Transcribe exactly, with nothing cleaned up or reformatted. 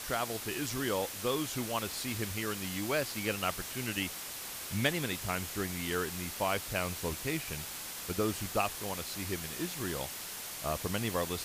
travel to Israel. Those who want to see him here in the U S, you get an opportunity many, many times during the year in the Five Towns location. For those who don't want to see him in Israel, uh, for many of our listeners,